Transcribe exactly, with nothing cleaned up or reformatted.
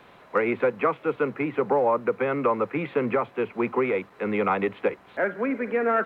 where he said justice and peace abroad depend on the peace and justice we create in the United States. As we begin our